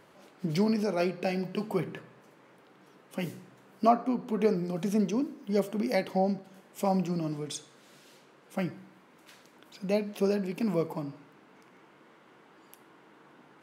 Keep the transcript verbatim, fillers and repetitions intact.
June is the right time to quit. Fine. Not to put your notice in June, you have to be at home from June onwards. Fine. So that so that we can work on.